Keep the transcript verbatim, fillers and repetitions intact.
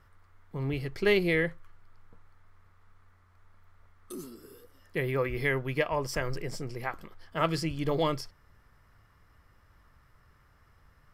when we hit play here, there you go, you hear we get all the sounds instantly happening. And obviously you don't want